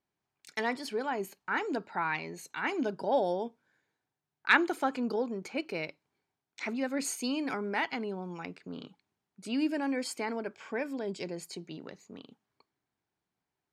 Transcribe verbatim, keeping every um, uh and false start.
And I just realized I'm the prize. I'm the goal. I'm the fucking golden ticket. Have you ever seen or met anyone like me? Do you even understand what a privilege it is to be with me?